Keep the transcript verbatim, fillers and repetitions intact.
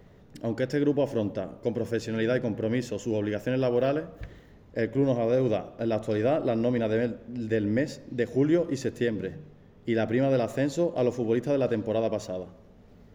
Aunque este grupo afronta con profesionalidad y compromiso sus obligaciones laborales, el club nos adeuda en la actualidad las nóminas de, del mes de julio y septiembre y la prima del ascenso a los futbolistas de la temporada pasada.